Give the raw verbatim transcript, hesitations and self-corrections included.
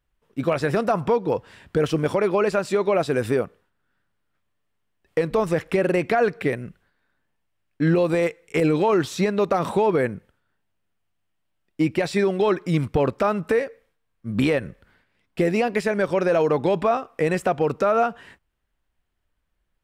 Y con la selección tampoco. Pero sus mejores goles han sido con la selección. Entonces, que recalquen lo de el gol siendo tan joven y que ha sido un gol importante, bien. Que digan que sea el mejor de la Eurocopa en esta portada,